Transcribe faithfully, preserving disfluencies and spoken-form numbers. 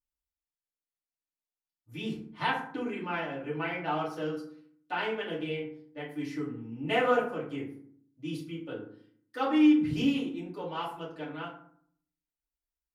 We have to remind, remind ourselves time and again that we should never forgive these people. कभी भी इनको माफ मत करना.